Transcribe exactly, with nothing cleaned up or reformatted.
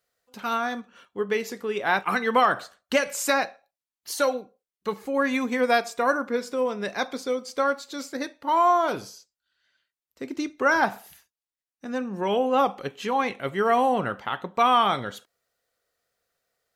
time. We're basically at on your marks, get set. So before you hear that starter pistol and the episode starts, just hit pause. Take a deep breath. And then roll up a joint of your own or pack a bong or